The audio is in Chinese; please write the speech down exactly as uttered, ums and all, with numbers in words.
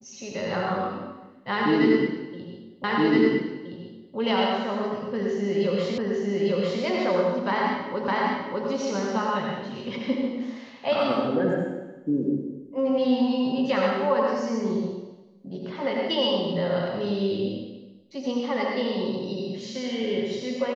去的，然后然后觉得然后觉得无聊的时候，或者是有时或者是有时间的时候，我一般我一般我就喜欢刷短剧。哎，啊，那嗯。你你你你讲过，就是你你看的电影的，你最近看的电影是是关